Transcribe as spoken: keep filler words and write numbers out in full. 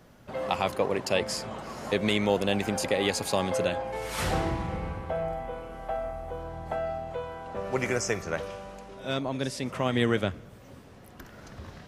I have got what it takes. It'd mean more than anything to get a yes off Simon today. What are you going to sing today? Um, I'm going to sing Cry Me a River.